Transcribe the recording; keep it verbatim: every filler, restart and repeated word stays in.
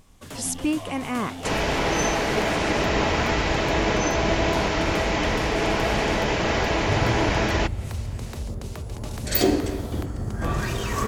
Speak and act.